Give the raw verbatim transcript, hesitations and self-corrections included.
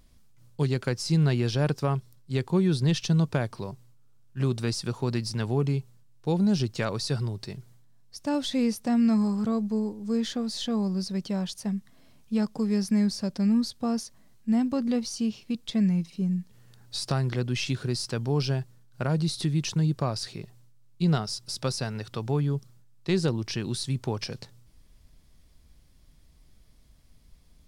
О, яка цінна є жертва, якою знищено пекло. Люд весь виходить з неволі, повне життя осягнути. Ставши із темного гробу, вийшов з Шеолу звитяжцем. Як ув'язнив сатану спас, небо для всіх відчинив він. Стань для душі, Христе Боже, радістю вічної Пасхи. І нас, спасенних Тобою, Ти залучи у свій почет.